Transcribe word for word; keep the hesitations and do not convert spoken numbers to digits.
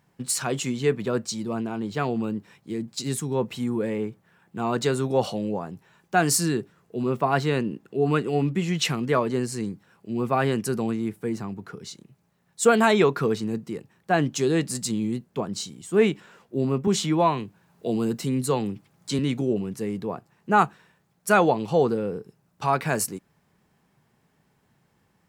采取一些比较极端的案例，像我们也接触过 P U A， 然后接触过红丸，但是我们发现，我们我们必须强调一件事情，我们发现这东西非常不可行。虽然它也有可行的点，但绝对只仅于短期，所以我们不希望我们的听众经历过我们这一段。那在往后的 podcast 里，